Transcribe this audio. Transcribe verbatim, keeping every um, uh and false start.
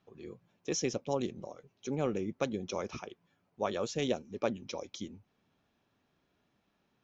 了。這四十多年來，總有你不願再提，或有些人你不願再見。